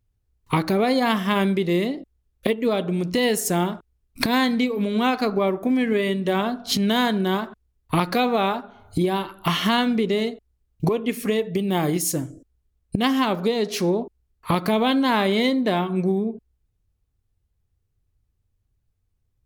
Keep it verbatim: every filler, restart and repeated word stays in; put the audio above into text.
akaba yahambire Edward Mutesa kandi omu mwaka gwa rukumi rwenda kinaana akaba yahambire Godfrey Binaisa. Nahabwekyo akaba nayenda ngu